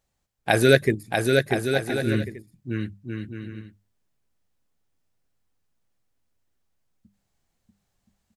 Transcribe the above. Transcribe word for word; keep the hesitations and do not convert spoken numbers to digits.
عايز اقول لك كده، عايز اقول لك كده، عايز اقول لك كده. امم امم امم